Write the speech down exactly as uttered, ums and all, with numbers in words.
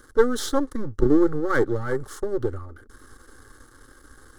There was something blue and white lying folded on it.